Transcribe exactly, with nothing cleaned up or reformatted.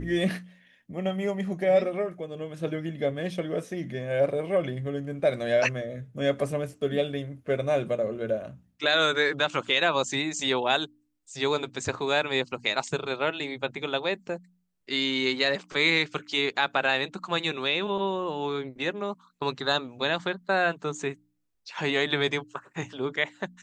Que un amigo me dijo que agarre rol cuando no me salió Gilgamesh o algo así, que agarre rol y lo intentaré. No voy a, verme- no voy a pasarme ese tutorial de infernal para volver a. Claro, de- da flojera, pues sí, sí, igual. Si yo cuando empecé a jugar me dio flojera hacer reroll y me partí con la cuenta. Y ya después, porque ah, para eventos como Año Nuevo o invierno, como que dan buena oferta, entonces yo, yo ahí le metí un par de lucas.